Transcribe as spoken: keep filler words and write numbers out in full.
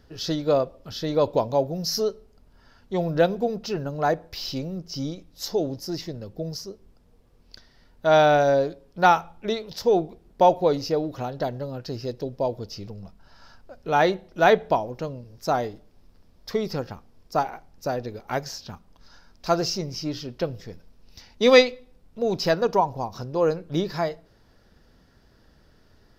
是一个是一个广告公司，用人工智能来评级错误资讯的公司。呃，那例错误包括一些乌克兰战争啊，这些都包括其中了，来来保证在 Twitter 上，在在这个 X 上，它的信息是正确的，因为目前的状况，很多人离开